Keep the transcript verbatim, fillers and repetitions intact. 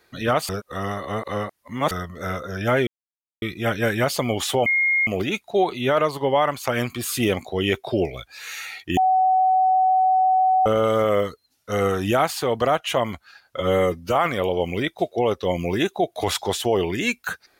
Jasne. Ja, ja, ja, ja sam u svom liku i ja razgovaram sa en pi si-em koji je cool. I, uh, uh, ja se obraćam uh, Danielovom liku, Kuletovom liku, ko, ko svoj lik,